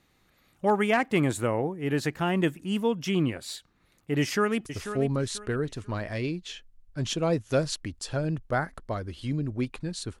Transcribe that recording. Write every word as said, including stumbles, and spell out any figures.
or reacting as though it is a kind of evil genius. It is surely the surely, foremost surely, spirit surely, of my age, and should I thus be turned back by the human weakness of